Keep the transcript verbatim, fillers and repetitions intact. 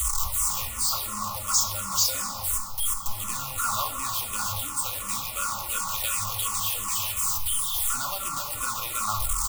saling menghormati sembilan persen. Kemudian kalau dia sudah info yang baru kita berikan informasi. Kenapa tiba-tiba berikan